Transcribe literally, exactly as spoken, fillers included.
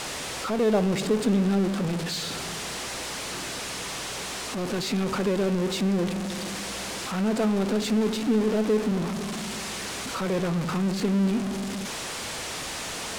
彼らも一つになるためです。私が彼らのうちにおり、あなたが私のうちにおられるのは、彼らが完全に